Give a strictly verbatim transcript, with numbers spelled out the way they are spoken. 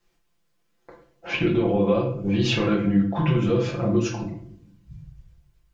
Fiodorova vit sur l'avenue Koutouzov à Moscou.